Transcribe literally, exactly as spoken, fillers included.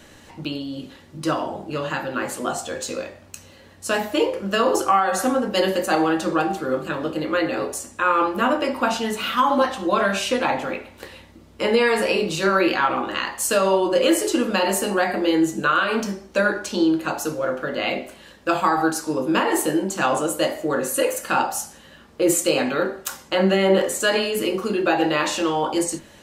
be dull. You'll have a nice luster to it. So I think those are some of the benefits I wanted to run through. I'm kind of looking at my notes. Um, now the big question is, how much water should I drink? And there is a jury out on that. So the Institute of Medicine recommends nine to thirteen cups of water per day. The Harvard School of Medicine tells us that four to six cups is standard. And then studies included by the National Institute